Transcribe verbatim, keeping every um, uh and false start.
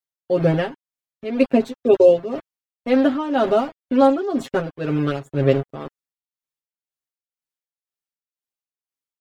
o dönem. Hem bir kaçış yolu oldu hem de hala da kullandığım alışkanlıklarım bunlar aslında benim şu an.